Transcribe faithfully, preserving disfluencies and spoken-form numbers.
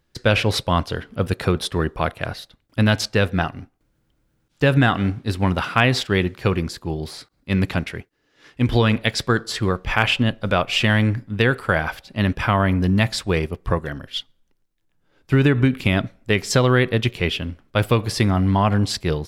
special sponsor of the Code Story podcast, and that's Dev Mountain. Dev Mountain is one of the highest rated coding schools in the country, employing experts who are passionate about sharing their craft and empowering the next wave of programmers. Through their bootcamp, they accelerate education by focusing on modern skills